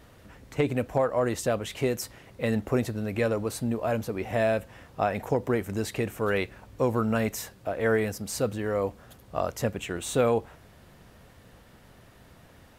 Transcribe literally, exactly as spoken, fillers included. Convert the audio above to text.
taking apart already established kits and then putting something together with some new items that we have, uh, incorporate for this kid for a overnight uh, area and some sub-zero uh, temperatures. So